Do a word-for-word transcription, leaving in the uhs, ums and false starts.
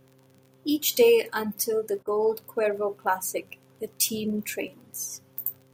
Each day until the Gold Cuervo Classic, the team trains.